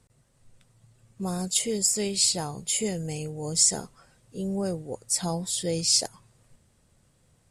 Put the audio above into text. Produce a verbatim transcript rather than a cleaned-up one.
麻雀虽小，却没我小，因为我操虽小。